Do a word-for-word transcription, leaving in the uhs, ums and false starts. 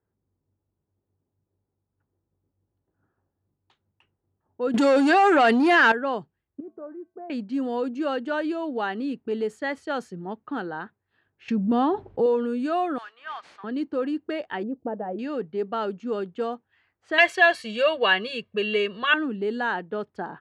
Òjò yóò rọ̀ ní àárọ̀ nítorí pé ìdíwọ̀n ojú ọjọ́ yóò wà ní ìpele Celsius mọ́kànlá, ṣùgbọ́n oòrùn yóò ràn ní ọ̀sán nítorí pé àyípadà yóò dé bá ojú ọjọ́. Celsius yóò wà ní ìpele márùnléláàádọ́ta.